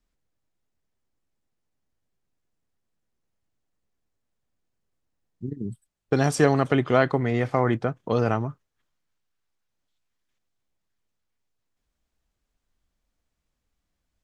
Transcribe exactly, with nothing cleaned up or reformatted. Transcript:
Mm. ¿Tenés así alguna película de comedia favorita o de drama?